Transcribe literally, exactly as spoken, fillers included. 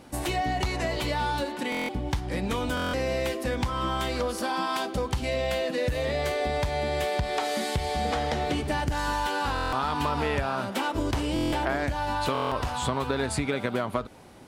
Fieri degli altri e non avete mai osato chiedere. Vita da mamma mia, eh, sono, sono delle sigle che abbiamo fatto